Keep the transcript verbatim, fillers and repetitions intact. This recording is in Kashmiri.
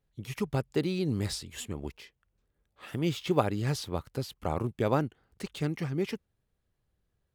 یہ چھ بدترین میس یس مےٚ وچھ۔ ہمیشہٕ چھ واریاہس وقتس پیٛارن پیوان تہٕ کھین چھ ہمیشہٕ